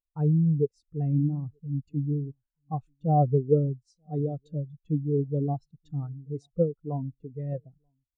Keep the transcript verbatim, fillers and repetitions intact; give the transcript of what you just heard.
I need explain nothing to you after the words I uttered to you the last time we spoke long together.